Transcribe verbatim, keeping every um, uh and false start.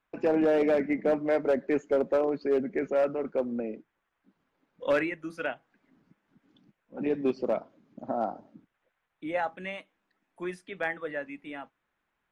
चल जाएगा कि कब मैं प्रैक्टिस करता हूँ शेर के साथ और कब नहीं। और ये दूसरा और ये दूसरा हाँ, ये आपने क्विज की बैंड बजा दी थी आप।